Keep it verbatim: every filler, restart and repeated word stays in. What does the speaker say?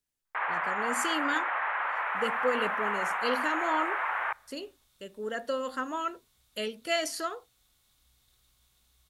la carne encima, después le pones el jamón, ¿sí? Que cubra todo jamón, el queso,